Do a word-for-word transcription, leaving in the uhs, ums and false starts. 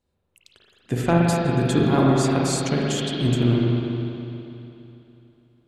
The fact that the two hours had stretched into noon